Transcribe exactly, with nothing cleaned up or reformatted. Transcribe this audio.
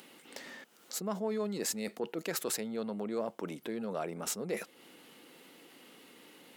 スマホ用にですね、ポッドキャスト専用の無料アプリというのがありますので、